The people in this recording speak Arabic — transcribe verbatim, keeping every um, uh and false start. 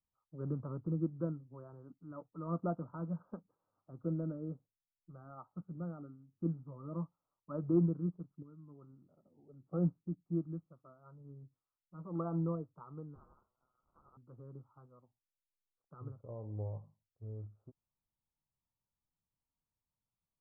بجد انت فدتني جدا، ويعني لو لو انا طلعت بحاجه هيكون ان انا ايه، ما احطش دماغي على الفيلد الصغيره، وقد ايه ان الريسيرش مهم وال... والساينس فيه كتير لسه، فيعني ما شاء الله يعني ان هو يستعملنا على البشريه في حاجه يا رب ان يستعملها. شاء الله.